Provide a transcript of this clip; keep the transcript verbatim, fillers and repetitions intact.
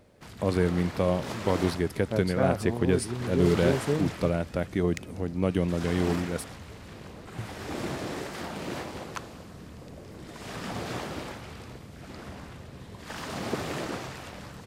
azért, mint a Baldur's Gate kettőnél látszik, hogy ezt előre úgy találták ki, hogy, hogy nagyon-nagyon jól lesz.